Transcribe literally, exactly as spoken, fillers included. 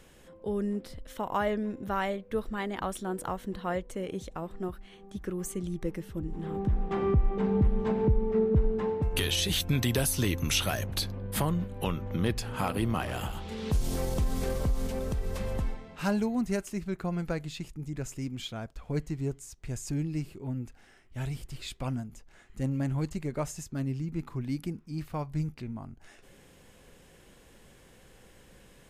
Und vor allem, weil durch meine Auslandsaufenthalte ich auch noch die große Liebe gefunden habe. Geschichten, die das Leben schreibt. Von und mit Harry Meyer. Hallo und herzlich willkommen bei Geschichten, die das Leben schreibt. Heute wird's persönlich und ja richtig spannend, denn mein heutiger Gast ist meine liebe Kollegin Eva Winkelmann.